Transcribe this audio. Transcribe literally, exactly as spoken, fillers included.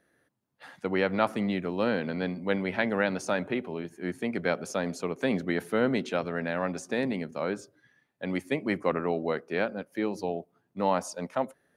that we have nothing new to learn. And then when we hang around the same people who, who think about the same sort of things, we affirm each other in our understanding of those, and we think we've got it all worked out, and it feels all nice and comfortable.